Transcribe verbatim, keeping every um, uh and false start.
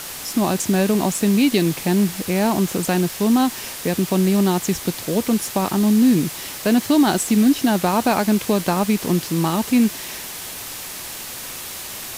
nur als Meldung aus den Medien kennen. Er und seine Firma werden von Neonazis bedroht, und zwar anonym. Seine Firma ist die Münchner Werbeagentur David und Martin.